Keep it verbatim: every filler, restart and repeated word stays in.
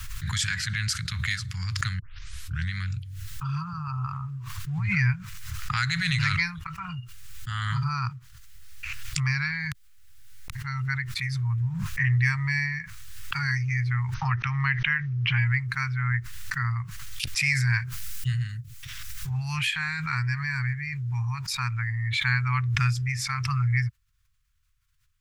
कुछ एक्सीडेंट्स के तो केस बहुत कम, मिनिमल। हाँ वही है, आगे भी निकाल। लेकिन पता हाँ हाँ मेरे अगर एक चीज़ बोलूँ, इंडिया में ये जो ऑटोमेटेड ड्राइविंग का जो एक चीज़ है वो शायद आने में अभी भी बहुत साल लगेंगे, शायद और दस बीस साल तो लगे।